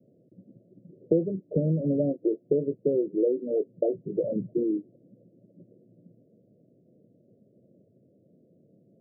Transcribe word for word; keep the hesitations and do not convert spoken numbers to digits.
Servants came and went with silver trays laden with spices and cheese.